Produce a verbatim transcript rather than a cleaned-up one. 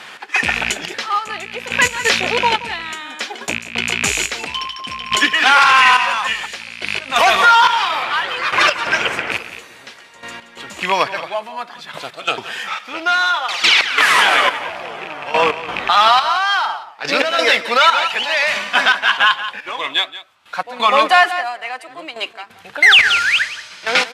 아, 나 이렇게 스파이크한테 죽을 것 같아. 야! 던져! 김어가 해봐. 한 번만 다시 하자. 던져. 누나! 어. 아! 아직 누나란 게 있구나? 아, 됐네. 그럼요. 같은 걸로. 먼저 하세요. 내가 조금이니까. 그래.